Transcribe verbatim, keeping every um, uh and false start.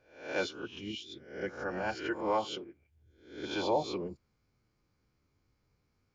has produced the Cremaster glossary, which is also